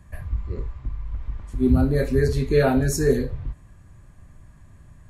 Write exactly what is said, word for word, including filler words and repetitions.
मान लीजिए अखिलेश जी के आने से